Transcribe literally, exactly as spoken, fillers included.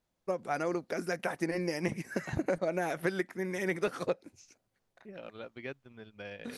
طب هنقوله بكذلك تحت نني عينيك. وانا هقفل لك نني عينيك ده خالص. يا لا بجد من الم...